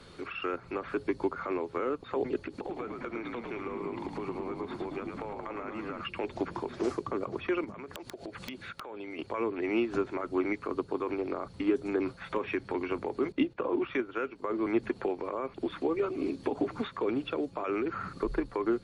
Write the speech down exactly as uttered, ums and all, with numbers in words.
Już nasypy kurhanowe są nietypowe w pewnym stopniu dla rynku pożywowego Słowian. Po analizach szczątków kostnych okazało się, że mamy tam pochówki z końmi palonymi, ze zmarłymi prawdopodobnie na jednym stosie pogrzebowym. I to już jest rzecz bardzo nietypowa u Słowian. Pochówku z koni ciałopalnych do tej pory